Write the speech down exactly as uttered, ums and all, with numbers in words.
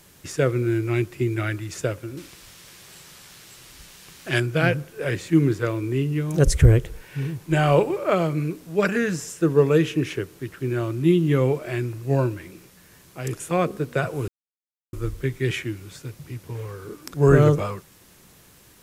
in nineteen ninety-seven. And that, mm-hmm. I assume, is El Nino? That's correct. Mm-hmm. Now, um, what is the relationship between El Nino and warming? I thought that that was one of the big issues that people are worried well, about.